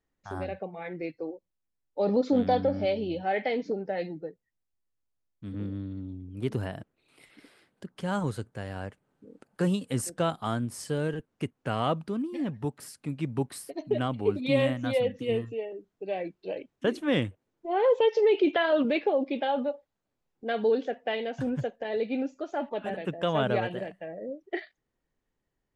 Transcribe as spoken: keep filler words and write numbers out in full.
तो मेरा हाँ। कमांड दे तो। और वो सुनता तो है ही, हम्म। हर टाइम सुनता है गूगल। तो हम्म, ये तो है। तो क्या हो सकता है यार? कहीं इसका आंसर किताब तो नहीं है, बुक्स? क्योंकि बुक्स ना बोलती हैं यस ना यस सुनती यस हैं। Yes, right right. सच में? हाँ सच में, किताब देखो, किताब ना बोल सकता है ना सुन सकता है, लेकिन उसको सब पता मैंने रहता है, तुक्का सब मारा याद पता है। रहता है।